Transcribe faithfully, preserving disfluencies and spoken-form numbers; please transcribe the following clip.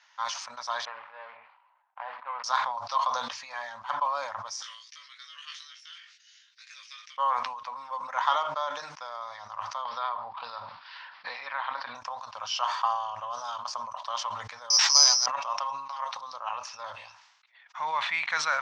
اشوف الناس عايشه ازاي، عايش جو الزحمه والضغط اللي فيها، يعني بحب اغير بس. طبعا هدوء. طب من الرحلات بقى اللي انت يعني رحتها في دهب وكده، ايه الرحلات اللي انت ممكن ترشحها لو انا مثلا ما رحتهاش قبل كده؟ بس انا يعني رحت، اعتقد ان انا رحت كل الرحلات في دهب يعني. هو في كذا